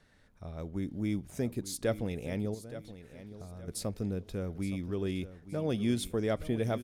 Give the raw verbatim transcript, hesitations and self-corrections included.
Uh, we, we think it's definitely an annual event. Uh, it's something that uh, we really not only use for the opportunity to have